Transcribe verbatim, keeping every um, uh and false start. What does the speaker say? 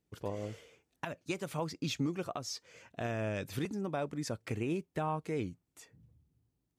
Aber jedenfalls ist möglich, als äh, der Friedensnobelpreis an Greta geht.